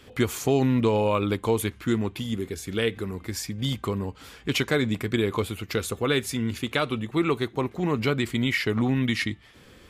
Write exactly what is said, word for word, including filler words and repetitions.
più a fondo alle cose più emotive che si leggono, che si dicono, e cercare di capire cosa è successo, qual è il significato di quello che qualcuno già definisce l'undici